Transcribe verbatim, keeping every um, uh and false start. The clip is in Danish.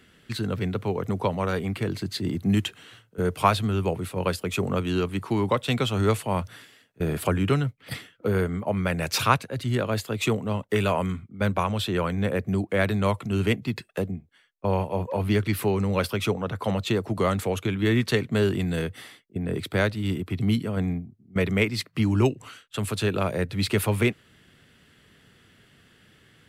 hele tiden og venter på, at nu kommer der indkaldelse til et nyt øh, pressemøde, hvor vi får restriktioner og videre. Vi kunne jo godt tænke os at høre fra, øh, fra lytterne, øh, om man er træt af de her restriktioner, eller om man bare må se i øjnene, at nu er det nok nødvendigt at, og, og, og virkelig få nogle restriktioner, der kommer til at kunne gøre en forskel. Vi har lige talt med en, en ekspert i epidemi og en matematisk biolog, som fortæller, at vi skal forvente